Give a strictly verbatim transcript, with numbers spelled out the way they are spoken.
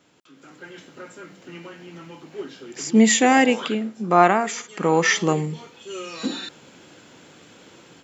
смешарики бараш в прошлом